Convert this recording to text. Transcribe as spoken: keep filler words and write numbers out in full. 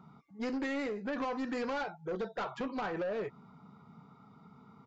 ยินดีด้วยความยินดีมากเดี๋ยวจะกลับชุดใหม่เลย